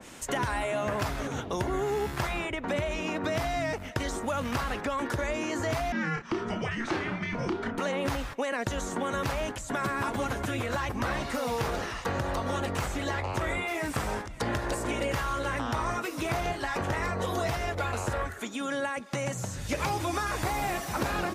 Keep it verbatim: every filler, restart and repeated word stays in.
Style, ooh, pretty baby, this world might have gone crazy. The way you see me, blame me when I just wanna make you smile. I wanna do you like Michael, I wanna kiss you like Prince. Let's get it on like Marvin Gaye, like Hathaway. Write a song for you like this. You're over my head, I'm out of